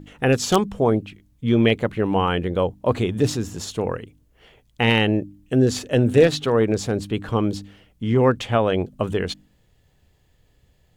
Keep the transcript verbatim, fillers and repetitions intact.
And at some point, you make up your mind and go, okay, this is the story. And and this and their story, in a sense, becomes your telling of theirs.